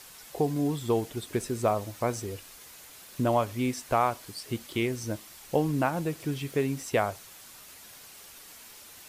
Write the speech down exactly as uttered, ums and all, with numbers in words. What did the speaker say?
como os outros precisavam fazer. Não havia status, riqueza ou nada que os diferenciasse.